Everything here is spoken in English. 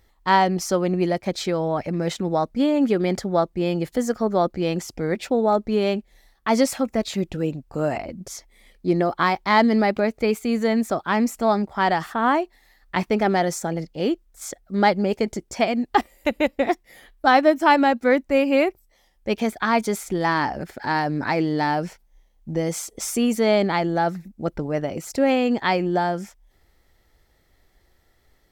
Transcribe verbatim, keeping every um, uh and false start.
Um, so when we look at your emotional well-being, your mental well-being, your physical well-being, spiritual well-being, I just hope that you're doing good. You know, I am in my birthday season, so I'm still on quite a high. I think I'm at a solid eight, might make it to ten by the time my birthday hits, because I just love, um, I love this season. I love what the weather is doing. I love